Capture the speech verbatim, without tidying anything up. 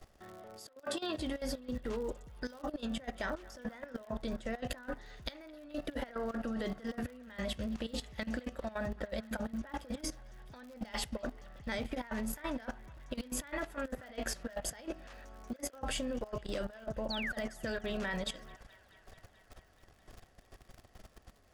So what you need to do is you need to log in into your account. So then logged into your account, and then you need to head over to the delivery management page and click on the incoming packages on your dashboard. Now if you haven't signed up, you can sign up from the FedEx website. This option will be available on FedEx Delivery Manager.